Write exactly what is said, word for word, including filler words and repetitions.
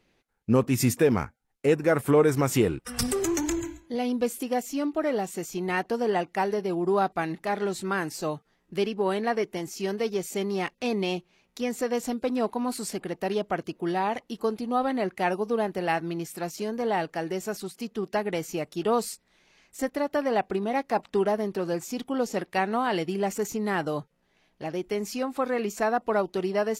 Notisistema, Edgar Flores Maciel. La investigación por el asesinato del alcalde de Uruapan, Carlos Manso, derivó en la detención de Yesenia N., quien se desempeñó como su secretaria particular y continuaba en el cargo durante la administración de la alcaldesa sustituta Grecia Quirós. Se trata de la primera captura dentro del círculo cercano al edil asesinado. La detención fue realizada por autoridades